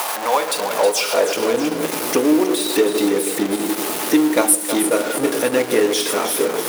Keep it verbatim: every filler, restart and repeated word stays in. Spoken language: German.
erneuten Ausschreitungen droht der D F B dem Gastgeber mit einer Geldstrafe.